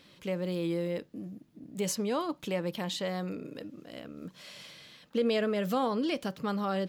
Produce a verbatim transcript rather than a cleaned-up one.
upplever är ju det som jag upplever kanske blir mer och mer vanligt, att man har